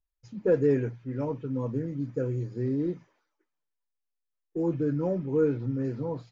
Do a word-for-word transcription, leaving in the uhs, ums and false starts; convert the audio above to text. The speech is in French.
La citadelle fut lentement démilitarisée au de nombreuses maisons